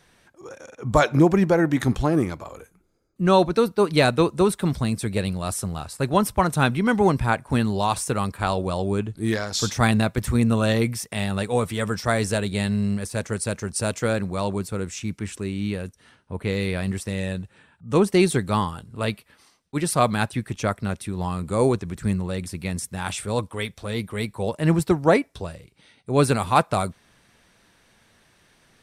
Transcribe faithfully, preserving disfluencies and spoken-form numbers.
But nobody better be complaining about it. No, but those, those yeah, those, those complaints are getting less and less. Like once upon a time, do you remember when Pat Quinn lost it on Kyle Wellwood? Yes. For trying that between the legs and like, oh, if he ever tries that again, et cetera, et cetera, et cetera. And Wellwood sort of sheepishly, uh, okay, I understand. Those days are gone. Like we just saw Matthew Tkachuk not too long ago with the between the legs against Nashville. Great play, great goal. And it was the right play. It wasn't a hot dog.